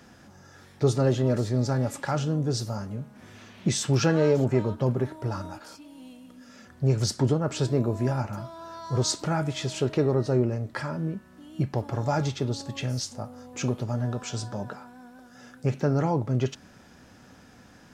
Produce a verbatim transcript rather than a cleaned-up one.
do znalezienia rozwiązania w każdym wyzwaniu i służenia Jemu w Jego dobrych planach. Niech wzbudzona przez Niego wiara rozprawi się z wszelkiego rodzaju lękami i poprowadzi Cię do zwycięstwa przygotowanego przez Boga. Niech ten rok będzie